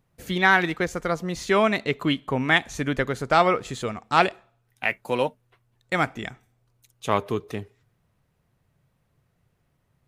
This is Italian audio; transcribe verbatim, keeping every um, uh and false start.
finale di questa trasmissione e qui con me, seduti a questo tavolo, ci sono Ale. Eccolo. E Mattia. Ciao a tutti.